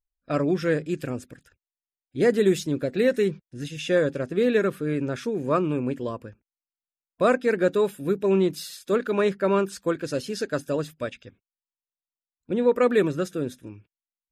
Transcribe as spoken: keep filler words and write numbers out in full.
оружие и транспорт. Я делюсь с ним котлетой, защищаю от ротвейлеров и ношу в ванную мыть лапы. Паркер готов выполнить столько моих команд, сколько сосисок осталось в пачке. У него проблемы с достоинством.